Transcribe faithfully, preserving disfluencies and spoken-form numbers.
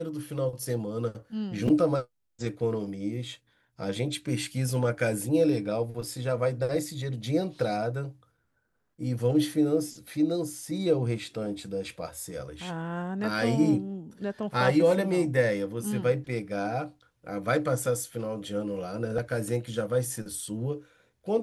do final de semana, Hum. junta mais economias, a gente pesquisa uma casinha legal, você já vai dar esse dinheiro de entrada e vamos financi financia o restante das parcelas. Ah, não é Aí, tão, não é tão aí fácil olha assim, a minha não. ideia, você Hum. vai pegar, ah, vai passar esse final de ano lá, né, na casinha que já vai ser sua.